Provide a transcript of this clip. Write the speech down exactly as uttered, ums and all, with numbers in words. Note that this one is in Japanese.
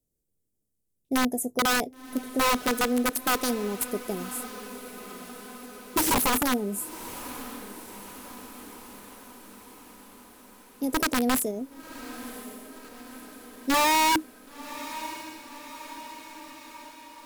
なんかそこで適当にこう自分で使いたいものを作ってます。そうそうなんです。やったことあります？えー、